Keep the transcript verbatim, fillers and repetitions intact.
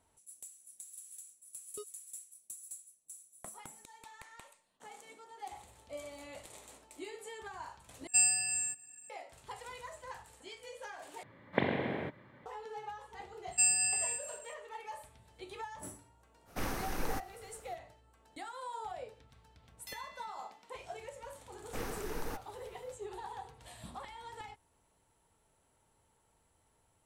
はい、ということで、えー、YouTuber 始まりました。ジージー さん、はい、おはようございます。ということで、タイム測定始まります。いきます。タイム選手権、よーい、スタート。はい、お願いします。お願いします。お願いします。おはようございます。